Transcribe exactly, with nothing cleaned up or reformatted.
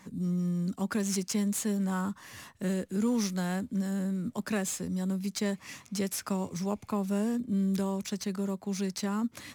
okres dziecięcy na różne okresy, mianowicie dziecko żłobkowe do trzeciego roku życia,